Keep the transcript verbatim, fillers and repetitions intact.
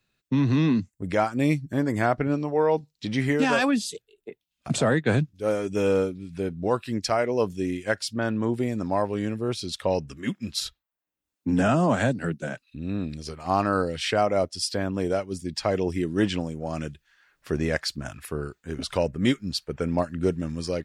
Mm-hmm. We got any? Anything happening in the world? Did you hear yeah, that? Yeah, I was... I'm sorry, go ahead. Uh, the the working title of the X-Men movie in the Marvel Universe is called The Mutants. No, I hadn't heard that. Mm, as an honor, a shout out to Stan Lee. That was the title he originally wanted for the X-Men. For It was called The Mutants, but then Martin Goodman was like,